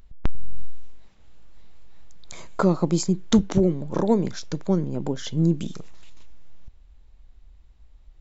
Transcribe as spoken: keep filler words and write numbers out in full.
как объяснить тупому роме чтобы он меня больше не бил